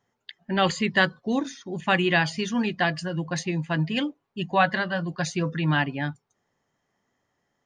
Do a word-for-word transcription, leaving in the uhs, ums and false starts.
En el citat curs oferirà sis unitats d'educació infantil i quatre d'educació primària.